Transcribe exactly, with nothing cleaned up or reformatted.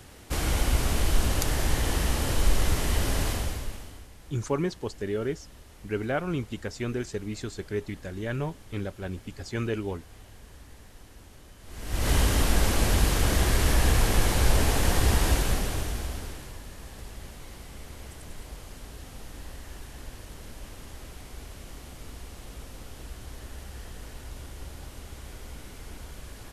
Informes posteriores revelaron la implicación del servicio secreto italiano en la planificación del golpe.